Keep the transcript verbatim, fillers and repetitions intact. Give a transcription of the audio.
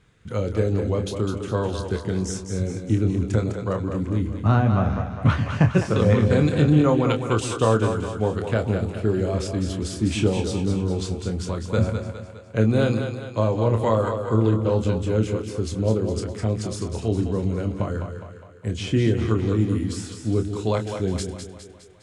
Uh, Daniel Webster, Charles Dickens, and even Lieutenant Robert E. Lee. My, my. So, and, and you know, when it first started, it was more of a cabinet of curiosities with seashells and minerals and things like that. And then uh, one of our early Belgian Jesuits, his mother was a countess of the Holy Roman Empire, and she and her ladies would collect things